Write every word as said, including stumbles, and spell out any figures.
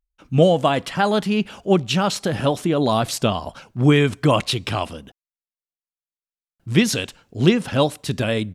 More vitality or just a healthier lifestyle? We've got you covered. Visit live health today